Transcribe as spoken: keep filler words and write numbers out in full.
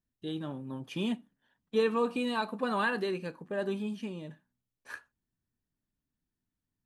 E aí não, não tinha. E ele falou que a culpa não era dele, que a culpa era do engenheiro.